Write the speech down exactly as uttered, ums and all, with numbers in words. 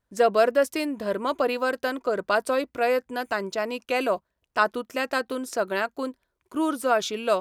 जबरदस्तीन धर्मपरिवर्तन करपाचोय प्रयत्न तांच्यानी केलो तातूंतल्या तातून सगळ्यांकून क्रूर जो आशिल्लो